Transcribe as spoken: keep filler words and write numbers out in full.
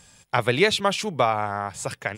אבל יש משהו בשחקן,